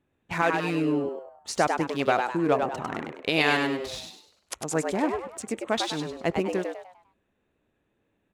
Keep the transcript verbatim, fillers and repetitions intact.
how do you stop thinking about food all the time? And I was like, yeah, it's a good question. I think there's